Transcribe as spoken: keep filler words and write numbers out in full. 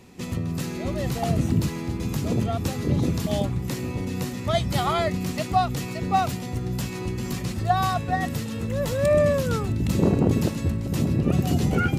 Go in, Bess. Don't drop that fishing pole. Fighting it hard. Zip up, zip up. Good job, Bess. Woohoo!